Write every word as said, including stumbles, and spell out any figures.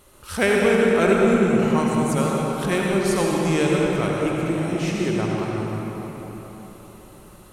خیبر عربی محافظہ خیبر سعودی عرب کا ایک رہائشی علاقہ ہے۔